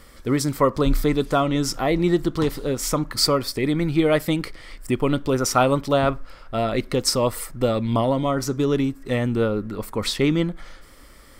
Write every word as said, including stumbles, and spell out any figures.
The reason for playing Faded Town is I needed to play uh, some sort of stadium in here, I think. If the opponent plays a Silent Lab, uh, it cuts off the Malamar's ability and, uh, of course, Shaymin.